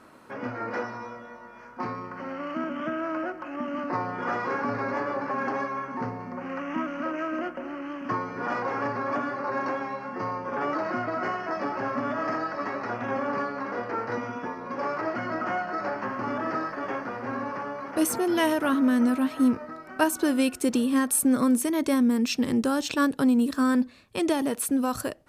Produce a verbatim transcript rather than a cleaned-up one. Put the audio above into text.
Bismillahirrahmanirrahim. Was bewegte die Herzen und Sinne der Menschen in Deutschland und in Iran in der letzten Woche?